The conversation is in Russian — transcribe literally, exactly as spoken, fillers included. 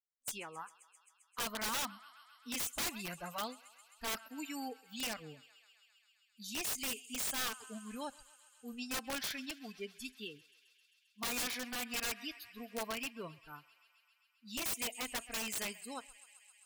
тела, Авраам исповедовал такую веру: если Исаак умрет, у меня больше не будет детей, моя жена не родит другого ребенка. Если это произойдет,